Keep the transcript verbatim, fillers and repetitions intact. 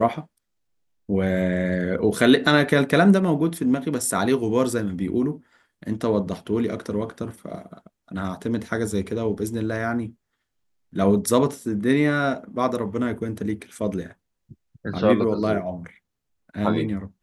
بصراحة. و... وخلي انا ك- الكلام ده موجود في دماغي بس عليه غبار زي ما بيقولوا. انت وضحته لي اكتر واكتر، فانا هعتمد حاجة زي كده، وبإذن الله يعني لو اتظبطت الدنيا بعد ربنا يكون انت ليك الفضل يعني. ان شاء حبيبي الله والله يا تظبط. عمر. امين حبيبي. يا رب.